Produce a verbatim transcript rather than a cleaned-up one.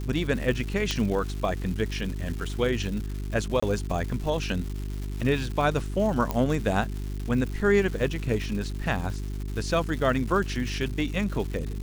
but even education works by conviction and persuasion, as well as by compulsion. And it is by the former only that, when the period of education is past, the self-regarding virtues should be inculcated.